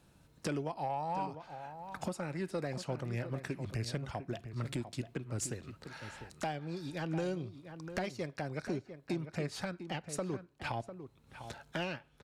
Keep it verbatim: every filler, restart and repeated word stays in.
จะรู้ว่าอ๋อโฆษณาที่แสดงโชว์ตรงนี้มันคือ impression top แหละมันคือคิดเป็นเปอร์เซ็นต์แต่มีอีกอันนึงใกล้เคียงกันก็คือ impression absolute top อ่ะ